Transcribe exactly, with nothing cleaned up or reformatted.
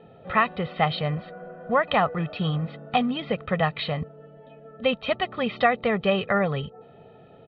practice sessions, workout routines, and music production. They typically start their day early,